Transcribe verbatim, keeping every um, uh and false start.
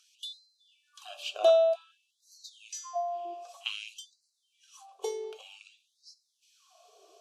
F sharp,